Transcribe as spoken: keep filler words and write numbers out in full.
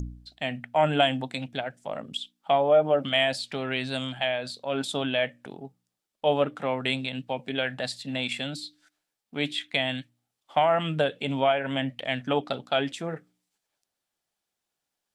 and online booking platforms. However, mass tourism has also led to overcrowding in popular destinations, which can harm the environment and local culture.